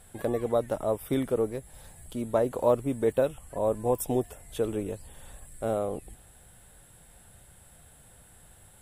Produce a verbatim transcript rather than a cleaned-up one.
करने के बाद आप फील करोगे कि बाइक और भी बेटर और बहुत स्मूथ चल रही है।